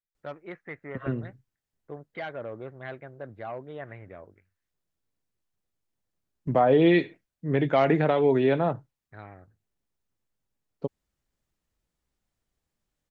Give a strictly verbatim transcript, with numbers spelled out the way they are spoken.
तो अब इस सिचुएशन में हम्म। तुम क्या करोगे, उस महल के अंदर जाओगे या नहीं जाओगे? भाई मेरी गाड़ी खराब हो गई है ना, हाँ। तो